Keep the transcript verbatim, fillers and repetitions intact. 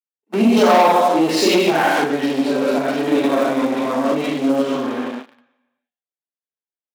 These are all the estate tax provisions of the country, making those